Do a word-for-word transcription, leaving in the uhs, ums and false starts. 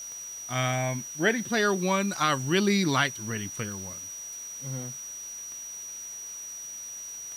Um, Ready Player One, I really liked Ready Player One. Mm-hmm.